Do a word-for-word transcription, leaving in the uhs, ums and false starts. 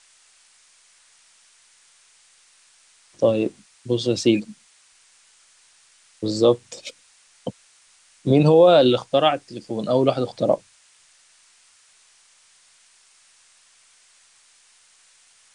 طيب بص يا سيدي. بالظبط. مين هو اللي اخترع التليفون، اول واحد اخترعه؟